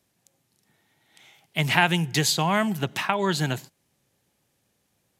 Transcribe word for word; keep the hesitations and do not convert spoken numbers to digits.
And having disarmed the powers and authorities,